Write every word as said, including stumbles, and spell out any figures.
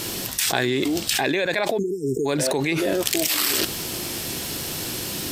Aí, ali é daquela comida, eles coquinhos.